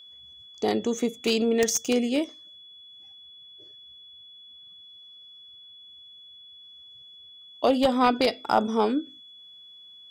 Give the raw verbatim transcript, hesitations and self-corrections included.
Ten to fifteen minutes के लिए। और यहाँ पे अब हम